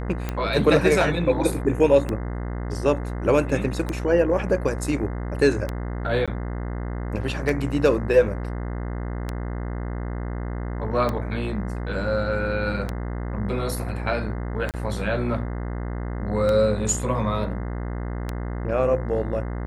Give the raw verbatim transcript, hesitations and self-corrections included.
انت انت كل حاجه هتزهق عندك منه موجوده في برضه. التليفون اصلا. بالظبط، لو انت مم. هتمسكه شويه لوحدك وهتسيبه هتزهق. ايوه. مفيش حاجات جديده قدامك. والله يا ابو حميد، آه ربنا يصلح الحال ويحفظ عيالنا ويسترها معانا. يا رب والله.